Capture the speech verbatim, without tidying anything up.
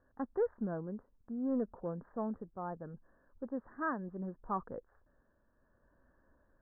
At this moment the unicorn sauntered by them, with his hands in his pockets.